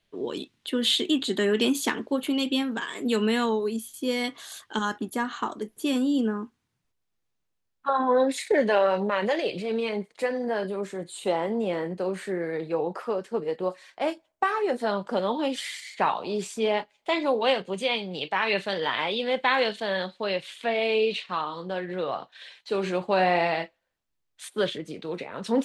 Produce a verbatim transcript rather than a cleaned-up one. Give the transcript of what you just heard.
我就是一直都有点想过去那边玩，有没有一些呃比较好的建议呢？嗯，是的，马德里这面真的就是全年都是游客特别多。哎，八月份可能会少一些，但是我也不建议你八月份来，因为八月份会非常的热，就是会四十几度这样。从